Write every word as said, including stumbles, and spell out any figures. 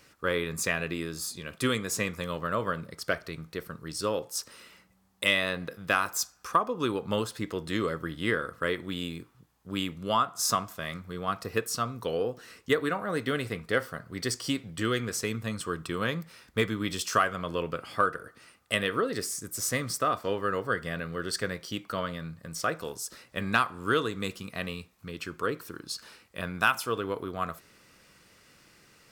right? Insanity is, you know, doing the same thing over and over and expecting different results. And that's probably what most people do every year, right? We we want something, we want to hit some goal, yet we don't really do anything different. We just keep doing the same things we're doing. Maybe we just try them a little bit harder. And it really just, it's the same stuff over and over again. And we're just going to keep going in, in cycles and not really making any major breakthroughs. And that's really what we want to